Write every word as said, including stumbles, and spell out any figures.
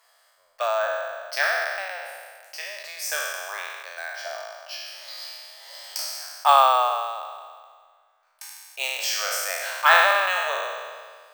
But Darren didn't do so great in that challenge. Uh, interesting. I want to know what